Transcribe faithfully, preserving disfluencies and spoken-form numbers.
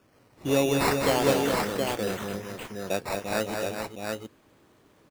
You always got it. That's